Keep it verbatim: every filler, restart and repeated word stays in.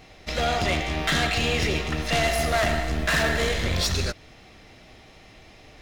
Love it, I give it, fast life, I live it.